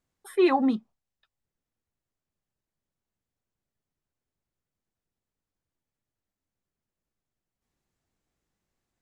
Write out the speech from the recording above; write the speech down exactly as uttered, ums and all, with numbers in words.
filme.